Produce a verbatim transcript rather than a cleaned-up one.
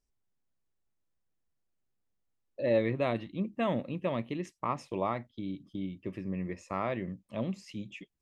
É verdade. Então, então aquele espaço lá que, que, que eu fiz meu aniversário é um sítio.